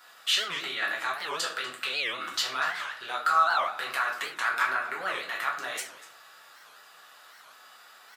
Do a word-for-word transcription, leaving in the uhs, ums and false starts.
เชื่อมีอ่ะนะครับไม่ว่าจะเป็นเกมใช่ไหมแล้วก็เป็นการติดการพนันด้วยนะครับใน